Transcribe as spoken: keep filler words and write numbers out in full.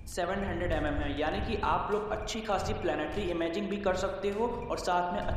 seven hundred M M है, यानी कि आप लोग अच्छी खासी प्लानिटरी इमेजिंग भी कर सकते हो और साथ में